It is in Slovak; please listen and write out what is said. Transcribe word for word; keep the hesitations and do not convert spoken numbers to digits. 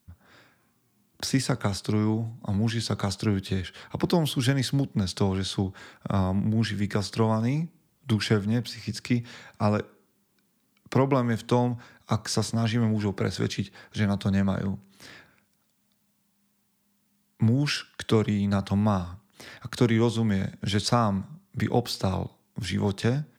Psi sa kastrujú a muži sa kastrujú tiež. A potom sú ženy smutné z toho, že sú uh, muži vykastrovaní duševne, psychicky, ale problém je v tom, ak sa snažíme mužov presvedčiť, že na to nemajú. Muž, ktorý na to má a ktorý rozumie, že sám by obstál v živote,